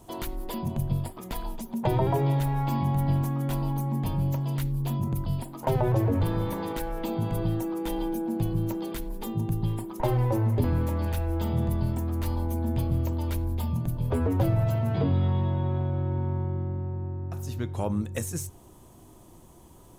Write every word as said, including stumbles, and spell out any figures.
Willkommen. Es ist